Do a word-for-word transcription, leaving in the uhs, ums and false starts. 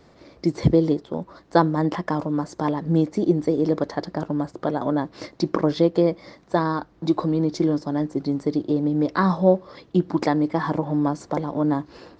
ditshebeletso tsa mantlha ka hare masepala metsi e ntse e le bothata ka hare masepala ona diprojeke tsa di-community le tsona ntse di ntse di eme meaho e putlame ka hare ho masepala ona